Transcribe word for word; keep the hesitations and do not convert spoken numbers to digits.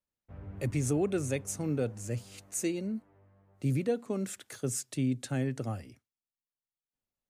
Episode sechshundertsechzehn Die Wiederkunft Christi Teil drei